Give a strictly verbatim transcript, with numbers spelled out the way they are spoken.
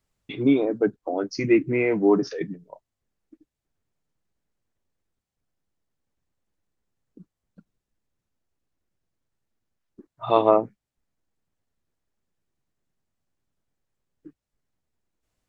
देखनी है, बट कौन सी देखनी है वो डिसाइड नहीं हुआ। हाँ हाँ।